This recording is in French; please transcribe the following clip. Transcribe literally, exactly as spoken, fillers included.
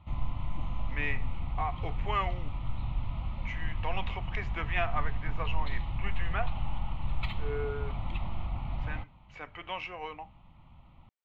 Mais à, au point où tu, ton entreprise devient avec des agents et plus d'humains, euh, c'est un, c'est un peu dangereux, non?